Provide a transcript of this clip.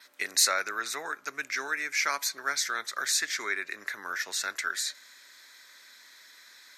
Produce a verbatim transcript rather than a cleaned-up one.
Inside the resort, the majority of shops and restaurants are situated in commercial centers.